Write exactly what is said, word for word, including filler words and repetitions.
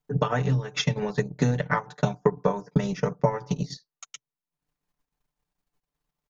The by-election was a good outcome for both major parties.